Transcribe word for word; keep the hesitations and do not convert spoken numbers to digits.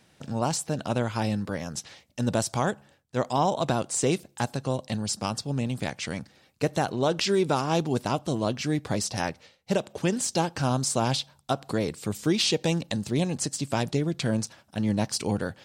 less than other high-end brands. And the best part? They're all about safe, ethical, and responsible manufacturing. Get that luxury vibe without the luxury price tag. Hit up quince.com slash upgrade for free shipping and three sixty-five day returns on your next order.